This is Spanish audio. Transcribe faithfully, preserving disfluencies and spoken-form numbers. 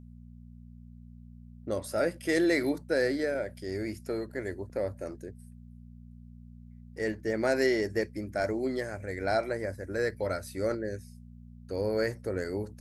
No, ¿sabes qué le gusta a ella? Que he visto yo que le gusta bastante. El tema de, de pintar uñas, arreglarlas y hacerle decoraciones. Todo esto le gusta.